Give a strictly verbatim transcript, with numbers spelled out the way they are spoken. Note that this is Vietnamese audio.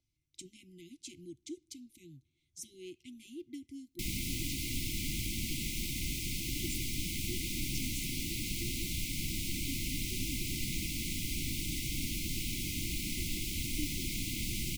Chúng em nói chuyện một chút trong phòng, rồi anh ấy đưa thư của